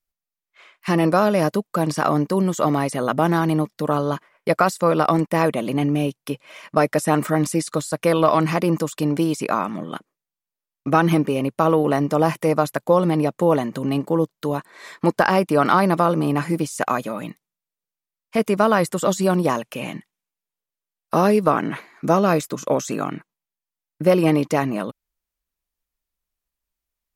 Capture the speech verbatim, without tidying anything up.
Hänen vaalea tukkansa on tunnusomaisella banaaninutturalla ja kasvoilla on täydellinen meikki, vaikka San Franciscossa kello on hädintuskin viisi aamulla. Vanhempieni paluulento lähtee vasta kolmen ja puolen tunnin kuluttua, mutta äiti on aina valmiina hyvissä ajoin. Heti valaistusosion jälkeen. Aivan, valaistusosion. Veljeni Daniel.